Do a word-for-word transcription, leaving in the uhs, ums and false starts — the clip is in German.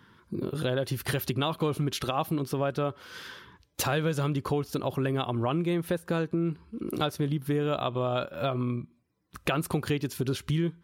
relativ kräftig nachgeholfen mit Strafen und so weiter. Teilweise haben die Colts dann auch länger am Run-Game festgehalten, als mir lieb wäre, aber ähm, ganz konkret jetzt für das Spiel